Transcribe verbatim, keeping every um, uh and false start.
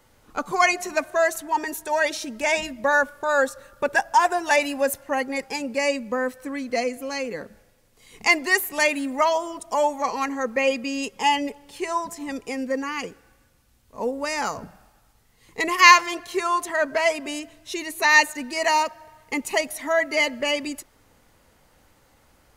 According to the first woman's story, she gave birth first, but the other lady was pregnant and gave birth three days later. And this lady rolled over on her baby and killed him in the night. Oh well. And having killed her baby, she decides to get up and takes her dead baby to